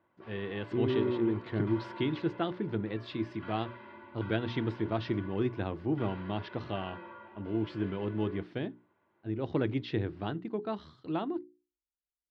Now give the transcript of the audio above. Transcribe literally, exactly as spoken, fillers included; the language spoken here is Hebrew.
עצמו שהם קיבלו סקין של סטארפילד, ומאיזושהי סיבה הרבה אנשים בסביבה שלי מאוד התלהבו וממש ככה אמרו שזה מאוד מאוד יפה. אני לא יכול להגיד שהבנתי כל כך למה,